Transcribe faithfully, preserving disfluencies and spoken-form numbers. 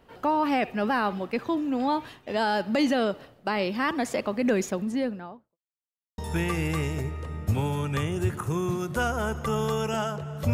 co hẹp nó vào một cái khung, đúng không? À, bây giờ bài hát nó sẽ có cái đời sống riêng nó.